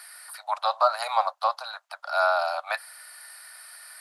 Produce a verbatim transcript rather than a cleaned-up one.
في بوردات بقى اللي هي المنطات اللي بتبقى مت